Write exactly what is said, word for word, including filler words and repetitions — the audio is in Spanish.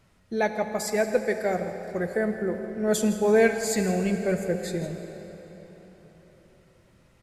La capacidad de pecar, por ejemplo, no es un poder sino una imperfección.